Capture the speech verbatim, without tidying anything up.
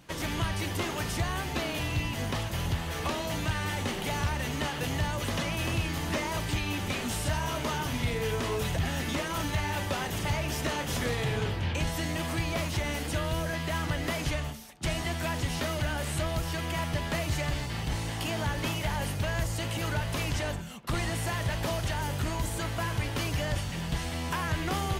Criticize our culture, crucify free thinkers. I know